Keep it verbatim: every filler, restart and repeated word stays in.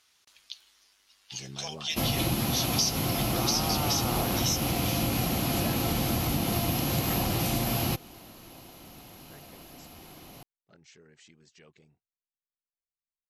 Is in my life. Unsure if she was joking.